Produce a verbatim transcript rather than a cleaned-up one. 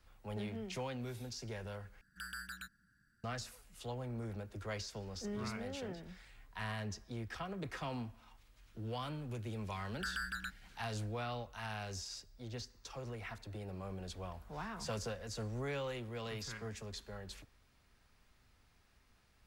When you mm-hmm. join movements together, nice flowing movement, the gracefulness that mm. you just mentioned, and you kind of become one with the environment, as well as you just totally have to be in the moment as well. Wow. So it's a, it's a really, really okay. spiritual experience.